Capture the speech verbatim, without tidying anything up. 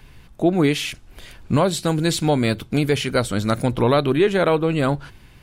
como este. Nós estamos nesse momento com investigações na Controladoria Geral da União